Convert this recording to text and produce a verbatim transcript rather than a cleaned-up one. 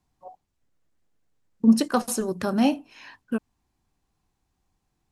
몸집값을 못하네?